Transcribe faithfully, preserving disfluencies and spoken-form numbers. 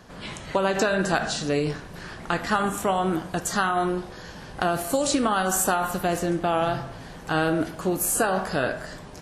Well, I don't actually. I come from a town uh, forty miles south of Edinburgh um, called Selkirk.